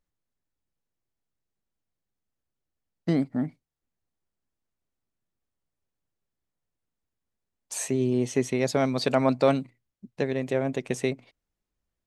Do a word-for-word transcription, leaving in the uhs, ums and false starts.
Ujú. Sí, sí, sí, eso me emociona un montón. Definitivamente que sí.